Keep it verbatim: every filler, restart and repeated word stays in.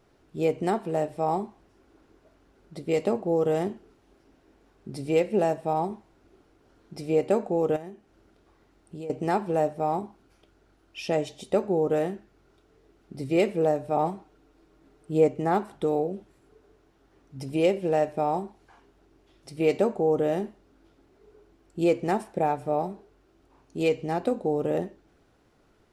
jedna w lewo, dwie do góry, dwie w lewo, dwie do góry, jedna w lewo, sześć do góry, dwie w lewo, jedna w dół, dwie w lewo, dwie do góry, jedna w prawo, jedna do góry,